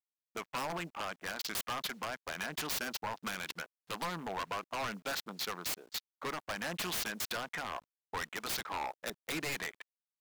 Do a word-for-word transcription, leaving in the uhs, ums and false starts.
The following podcast is sponsored by Financial Sense Wealth Management. To learn more about our investment services, go to financial sense dot com or give us a call at eight eight eight,